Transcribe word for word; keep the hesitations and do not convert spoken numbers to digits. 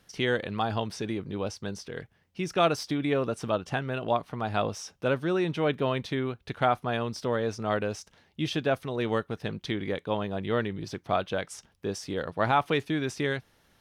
here in my home city of New Westminster. He's got a studio that's about a ten minute walk from my house that I've really enjoyed going to to craft my own story as an artist. You should definitely work with him too to get going on your new music projects this year. We're halfway through this year.